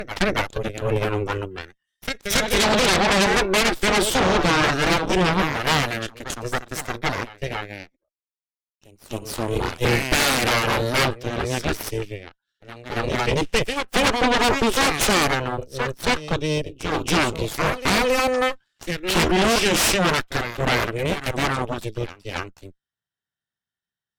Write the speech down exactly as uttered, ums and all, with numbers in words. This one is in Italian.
parlare alcuni che quelli che non vanno bene. Se ti devo dire quello che va bene fino assoluto è di nuovo bene, perché c'è questa sta galattica che insomma intera dall'alto della mia classifica. Fino a poco tempo fa c'erano un sacco di giochi su Alien che non riuscivano a catturarmi ed erano quasi tutti anti.